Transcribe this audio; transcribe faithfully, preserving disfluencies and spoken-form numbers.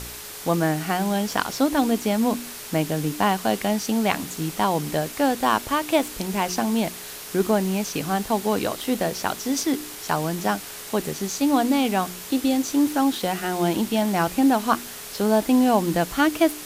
我们韩文小书童的节目每个礼拜会更新两集到我们的各大 Podcast 平台上面。如果你也喜欢透过有趣的小知识、小文章或者是新闻内容，一边轻松学韩文一边聊天的话，除了订阅我们的 Podcast